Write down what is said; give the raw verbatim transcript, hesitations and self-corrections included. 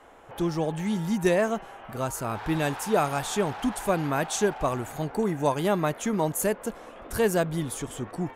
est aujourd'hui leader grâce à un pénalty arraché en toute fin de match par le franco-ivoirien Mathieu Mancet, très habile sur ce coup.